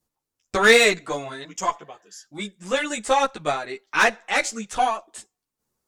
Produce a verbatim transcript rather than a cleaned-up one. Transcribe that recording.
thread going. We talked about this. We literally talked about it. I actually talked